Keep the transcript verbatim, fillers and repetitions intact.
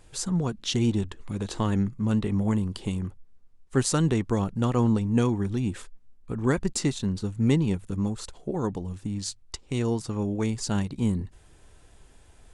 somewhat jaded by the time Monday morning came, for Sunday brought not only no relief, but repetitions of many of the most horrible of these tales of a wayside inn.